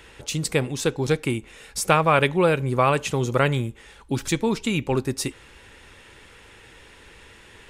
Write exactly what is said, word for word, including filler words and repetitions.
V čínském úseku řeky stává regulérní válečnou zbraní, už připouštějí politici